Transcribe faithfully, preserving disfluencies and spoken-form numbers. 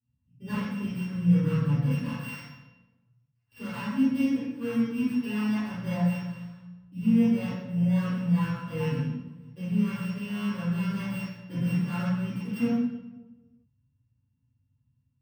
That takes me to run my business. So as you get through each area of this, you will get more and more clarity. If you are scared or nervous, did you start with YouTube?